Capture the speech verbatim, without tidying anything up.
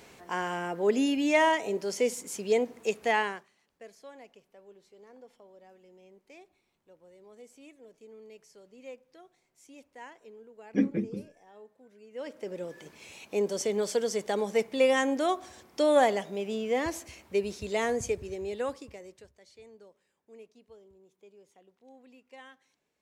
a Bolivia. Entonces, si bien esta persona que está evolucionando favorablemente, lo podemos decir, no tiene un nexo directo, sí está en un lugar donde ha ocurrido este brote. Entonces nosotros estamos desplegando todas las medidas de vigilancia epidemiológica, de hecho está yendo un equipo del Ministerio de Salud Pública.